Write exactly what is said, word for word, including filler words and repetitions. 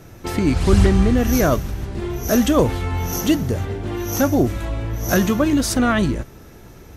في كل من الرياض، الجوف، جدة، تبوك، الجبيل الصناعية.